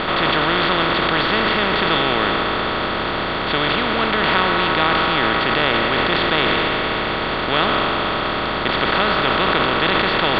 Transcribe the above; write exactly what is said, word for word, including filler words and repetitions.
to Jerusalem to present him to the Lord. So if you wondered how we got here today with this baby, well, it's because the book of Leviticus told